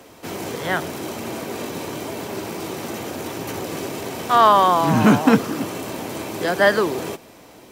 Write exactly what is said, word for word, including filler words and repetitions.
Yeah.哦，不要再录。